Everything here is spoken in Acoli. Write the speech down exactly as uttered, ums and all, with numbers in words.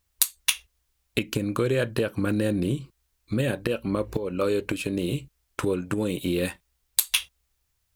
I kin godi adek ma nen-ni, me adek ma bor loyo ducu ni twol dwong iye.